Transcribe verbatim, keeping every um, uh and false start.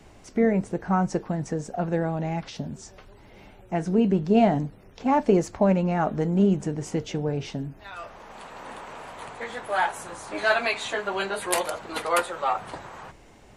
experience the consequences of their own actions. As we begin, Kathy is pointing out the needs of the situation. Now, here's your glasses. You got to make sure the window's rolled up and the doors are locked.